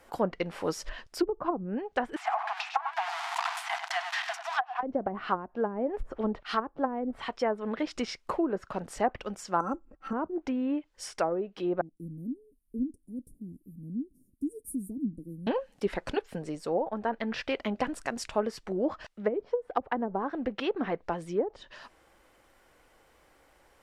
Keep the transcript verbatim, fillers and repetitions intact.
Grundinfos zu bekommen. Das ist ja auch ganz spannend. Das Buch erscheint ja bei Hardlines und Hardlines hat ja so ein richtig cooles Konzept und zwar haben die StorygeberInnen und AutorInnen diese zusammenbringen, die verknüpfen sie so und dann entsteht ein ganz, ganz tolles Buch, welches auf einer wahren Begebenheit basiert